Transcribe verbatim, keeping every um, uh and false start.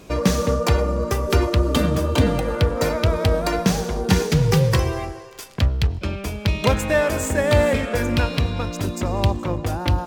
What's there to say? There's not much to talk about.